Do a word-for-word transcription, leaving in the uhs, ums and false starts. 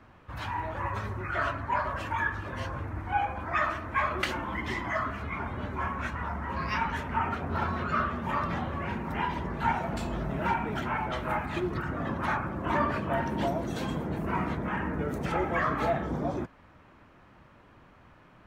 There's so much of that.